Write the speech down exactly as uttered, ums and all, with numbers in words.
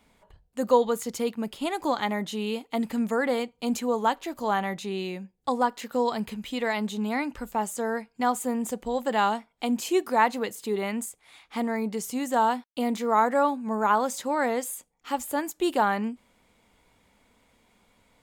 The goal was to take mechanical energy and convert it into electrical energy. Electrical and computer engineering professor Nelson Sepulveda and two graduate students, Henry D'Souza and Gerardo Morales Torres, have since begun